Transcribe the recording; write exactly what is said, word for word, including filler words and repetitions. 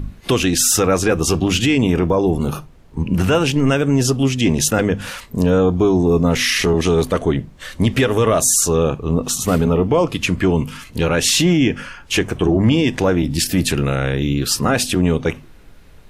тоже из разряда заблуждений рыболовных. Да даже, наверное, не заблуждений. С нами был наш уже такой не первый раз с нами на рыбалке чемпион России, человек, который умеет ловить действительно, и снасти у него такие.